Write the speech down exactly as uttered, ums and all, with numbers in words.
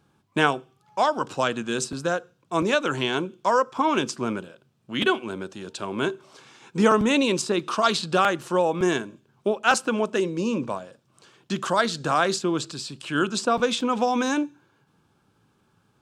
Now, our reply to this is that, on the other hand, our opponents limit it. We don't limit the atonement. The Arminians say Christ died for all men. Well, ask them what they mean by it. Did Christ die so as to secure the salvation of all men?